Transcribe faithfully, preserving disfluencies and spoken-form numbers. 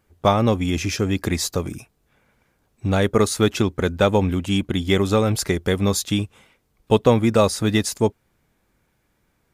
Pánovi Ježišovi Kristovi. Najprv svedčil pred davom ľudí pri Jeruzalemskej pevnosti, potom vydal svedectvo